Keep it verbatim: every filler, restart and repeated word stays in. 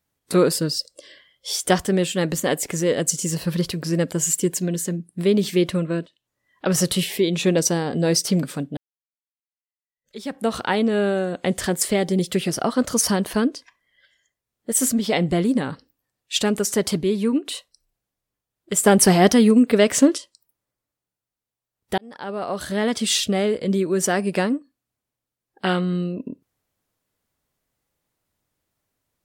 So ist es. Ich dachte mir schon ein bisschen, als ich, gesehen, als ich diese Verpflichtung gesehen habe, dass es dir zumindest ein wenig wehtun wird. Aber es ist natürlich für ihn schön, dass er ein neues Team gefunden hat. Ich habe noch eine, einen Transfer, den ich durchaus auch interessant fand. Es ist nämlich ein Berliner. Stammt aus der T B-Jugend, ist dann zur Hertha-Jugend gewechselt, dann aber auch relativ schnell in die U S A gegangen. Ähm,